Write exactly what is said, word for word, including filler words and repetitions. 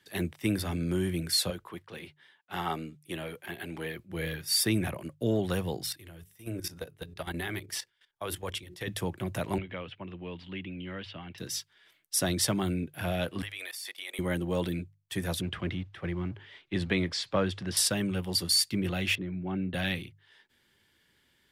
and things are moving so quickly. Um, you know, and, and we're we're seeing that on all levels. You know, things that the dynamics. I was watching a TED Talk not that long ago. It was one of the world's leading neuroscientists saying someone uh, living in a city anywhere in the world in two thousand twenty, twenty-one is being exposed to the same levels of stimulation in one day.